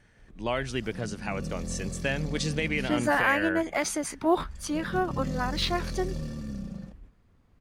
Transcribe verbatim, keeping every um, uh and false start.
Largely because of how it's gone since then, which is maybe an unfair... Für seine eigenen S S-Buchzüge und Landschaften?